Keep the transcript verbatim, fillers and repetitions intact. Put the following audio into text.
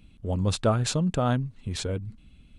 "One must die sometime," he said.